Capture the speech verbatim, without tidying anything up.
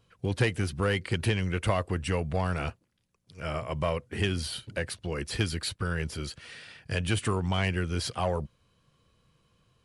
We'll take this break, continuing to talk with Joe Barna uh, about his exploits, his experiences. And just a reminder, this hour